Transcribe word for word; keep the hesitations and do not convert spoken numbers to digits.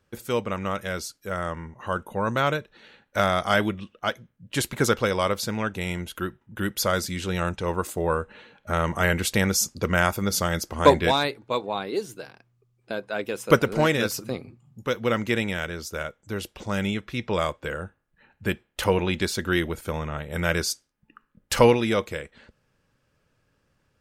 Phil, but I'm not as um, hardcore about it. Uh, I would, I just because I play a lot of similar games, group group size usually aren't over four. Um, I understand this, the math and the science behind but it. Why, but why is that? That I guess. That, but the point that, is, the thing. But what I'm getting at is that there's plenty of people out there that totally disagree with Phil and I, and that is totally okay.